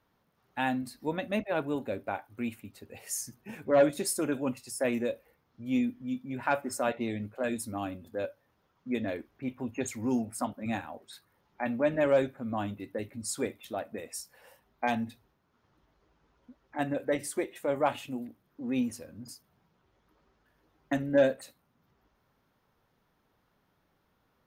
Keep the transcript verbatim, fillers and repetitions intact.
And well, maybe I will go back briefly to this, where I was just sort of wanted to say that you, you, you have this idea in closed mind that, you know, people just rule something out. And when they're open-minded, they can switch like this. And, and that they switch for rational reasons. And that